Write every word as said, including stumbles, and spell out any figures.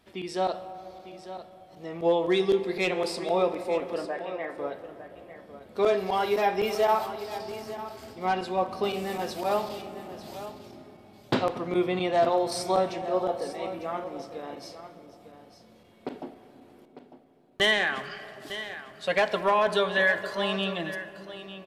these up, these up, and then we'll re-lubricate them with some oil before we put them back in there. But go ahead, and while you have these out, you might as well clean them as well. Help remove any of that old sludge and buildup that may be on these guys. Now, so I got the rods over there cleaning and cleaning.